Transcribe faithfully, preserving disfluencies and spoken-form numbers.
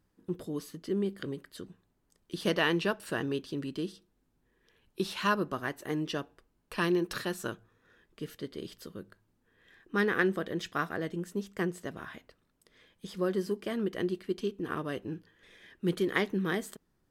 und prostete mir grimmig zu. »Ich hätte einen Job für ein Mädchen wie dich.« »Ich habe bereits einen Job, kein Interesse«, giftete ich zurück. Meine Antwort entsprach allerdings nicht ganz der Wahrheit. Ich wollte so gern mit Antiquitäten arbeiten, mit den alten Meistern,